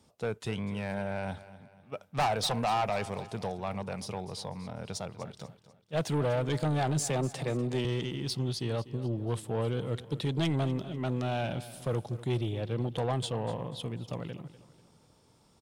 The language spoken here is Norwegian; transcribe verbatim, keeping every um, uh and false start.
ting være som det er da i forhold til dollaren og dens rolle som reservevaluta? Jeg tror det. Vi kan gjerne se en trend i, som du sier, at noe får økt betydning, men, men for å konkurrere mot dollaren så, så vil det ta veldig langt.